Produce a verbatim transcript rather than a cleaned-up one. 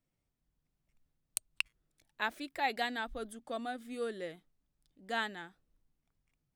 Afi kae Ghana ƒe dukɔmeviwo le? Ghana.